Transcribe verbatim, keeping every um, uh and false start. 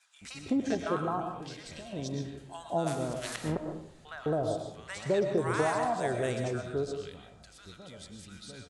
People should not be trained on the level. They could bridle their nature